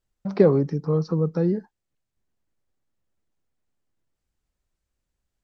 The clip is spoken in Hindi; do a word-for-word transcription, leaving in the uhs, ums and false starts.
क्या हुई थी, थोड़ा सा बताइए।